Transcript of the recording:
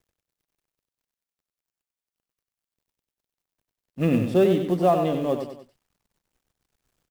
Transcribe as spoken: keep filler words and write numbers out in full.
嗯，所以不知道你有没有